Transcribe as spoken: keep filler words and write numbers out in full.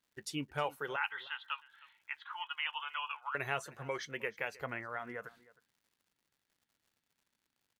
the Team Pelfrey ladder system, it's cool to be able to know that we're going to have some promotion to get guys coming around the other.